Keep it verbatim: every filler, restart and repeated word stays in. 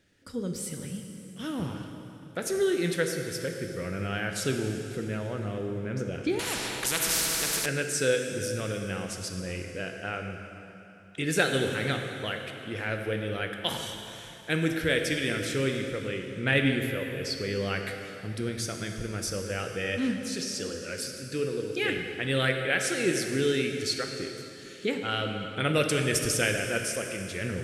Call them silly. Ah, that's a really interesting perspective, Bron, and I actually will, from now on, I will remember that. Yeah. Because that's, that's, and that's, a, this is not an analysis of me, that um, it is that little hang-up, like, you have when you're like, oh, and with creativity, I'm sure you probably, maybe you felt this, where you're like, I'm doing something, putting myself out there. Mm. It's just silly though. It's just doing a little yeah. thing. And you're like, it actually is really destructive. Yeah. Um, and I'm not doing this to say that. That's like in general.